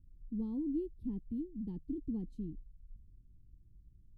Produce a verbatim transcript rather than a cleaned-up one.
वावगी ख्याती दातृत्वाची.